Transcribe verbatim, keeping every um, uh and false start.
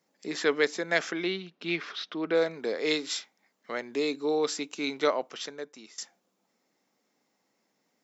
It's affectionately give students the edge when they go seeking job opportunities.